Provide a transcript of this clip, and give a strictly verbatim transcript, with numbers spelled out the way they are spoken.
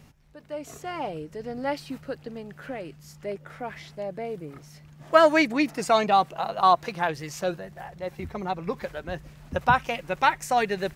But they say that unless you put them in crates, they crush their babies. Well, we've, we've designed our, our pig houses so that, that if you come and have a look at them, uh, the back end, the back side of the